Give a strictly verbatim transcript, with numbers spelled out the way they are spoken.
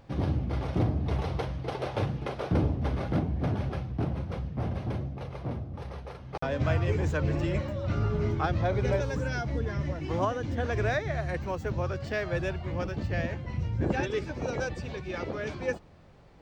My name is Abhijit. I'm having my... लग रहा है आपको यहाँ पर? बहुत अच्छा लग रहा है, एटमॉस्फेयर बहुत अच्छा है, वेदर भी बहुत अच्छा है। क्या चीज़ सबसे ज़्यादा अच्छी लगी आपको? S B S